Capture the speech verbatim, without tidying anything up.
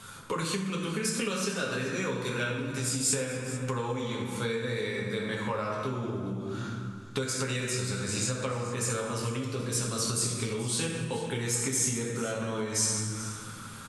Por ejemplo, ¿tú crees que lo hacen adrede o que realmente sí ser pro y en fe de, de mejorar tu, tu experiencia? O sea, que sí sea para que se vea más bonito, que sea más fácil que lo usen, ¿o crees que sí de plano es